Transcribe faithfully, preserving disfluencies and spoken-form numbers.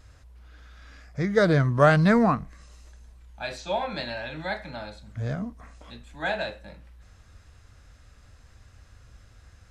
He got him a brand new one. I saw him in it. I didn't recognize him. Yeah. It's red, I think.